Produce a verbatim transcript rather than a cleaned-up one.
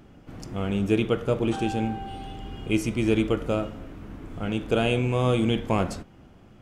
आणि Jaripatka police station, ए C P Jaripatka आणि crime unit पाच